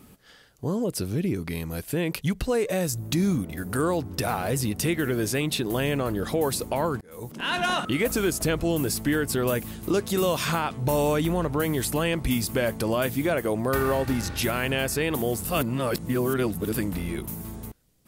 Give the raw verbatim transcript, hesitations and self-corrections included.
Well, it's a video game, I think. You play as Dude. Your girl dies, you take her to this ancient land on your horse, Argo. You get to this temple and the spirits are like, look, you little hot boy, you want to bring your slam piece back to life, you gotta go murder all these giant-ass animals. They'll do a thing to you.